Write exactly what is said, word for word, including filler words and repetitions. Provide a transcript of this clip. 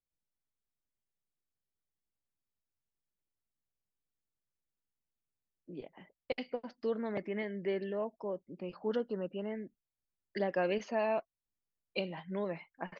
Ya. Estos turnos me tienen de loco, te juro que me tienen la cabeza en las nubes.